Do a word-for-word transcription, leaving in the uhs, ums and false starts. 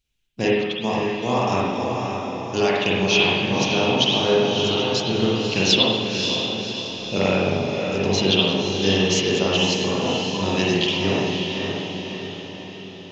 Bah écoute, moi, moi, moi, là actuellement je suis en freelance, je travaille dans des agences de communication. Euh, et dans ces agences, les, ces agences, on avait des clients.